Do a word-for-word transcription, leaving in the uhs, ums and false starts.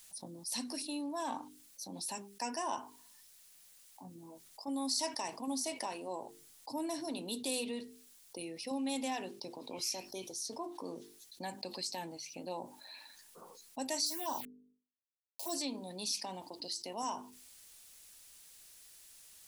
その作品はその作家があのこの社会この世界をこんな風に見ているっていう表明であるっていうことをおっしゃっていてすごく納得したんですけど、私は個人の西加奈子としては